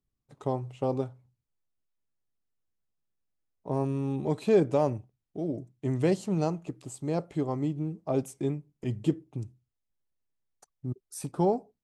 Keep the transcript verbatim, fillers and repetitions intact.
bekommen. Schade. Ähm, okay, dann. Oh, in welchem Land gibt es mehr Pyramiden als in Ägypten? Mexiko,